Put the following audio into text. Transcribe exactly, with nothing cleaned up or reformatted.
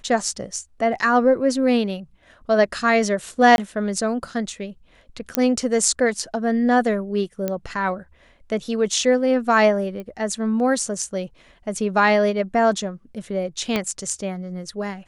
justice that Albert was reigning, while the Kaiser fled from his own country to cling to the skirts of another weak little power that he would surely have violated as remorselessly as he violated Belgium if it had chanced to stand in his way.